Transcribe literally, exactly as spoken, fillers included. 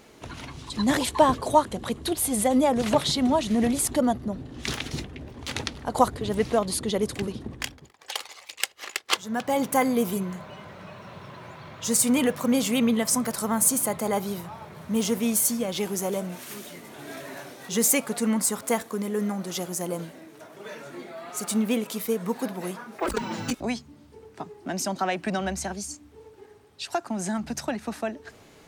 Je n'arrive pas à croire qu'après toutes ces années à le voir chez moi, je ne le lise que maintenant. À croire que j'avais peur de ce que j'allais trouver. Je m'appelle Tal Levin. Je suis née le premier juillet mille neuf cent quatre-vingt-six à Tel Aviv, mais je vis ici, à Jérusalem. Je sais que tout le monde sur Terre connaît le nom de Jérusalem. C'est une ville qui fait beaucoup de bruit. Oui, enfin, même si on travaille plus dans le même service. Je crois qu'on faisait un peu trop les faux folles.